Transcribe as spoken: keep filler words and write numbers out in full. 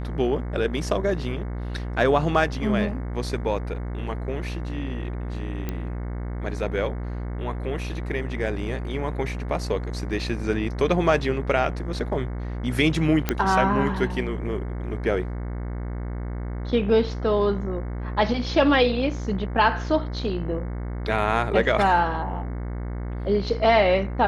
muito boa, ela é bem salgadinha. Aí o arrumadinho é, Uhum. você bota uma concha de, de Marisabel, uma concha de creme de galinha e uma concha de paçoca. Você deixa eles ali todo arrumadinho no prato e você come. E vende muito aqui, sai muito aqui Ah, no, no, no Piauí. que gostoso. A gente chama isso de prato sortido. Ah, legal. Essa. A gente, é, tá